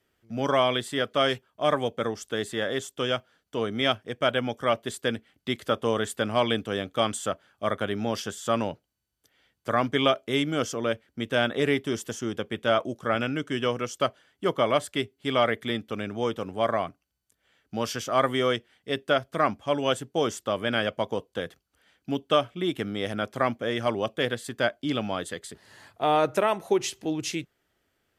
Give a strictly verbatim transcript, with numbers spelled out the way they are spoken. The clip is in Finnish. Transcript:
moraalisia tai arvoperusteisia estoja toimia epädemokraattisten diktatoristen hallintojen kanssa, Arkadi Moses sanoo. Trumpilla ei myös ole mitään erityistä syytä pitää Ukrainan nykyjohdosta, joka laski Hillary Clintonin voiton varaan. Moses arvioi, että Trump haluaisi poistaa Venäjä-pakotteet, mutta liikemiehenä Trump ei halua tehdä sitä ilmaiseksi. Trump хочет получить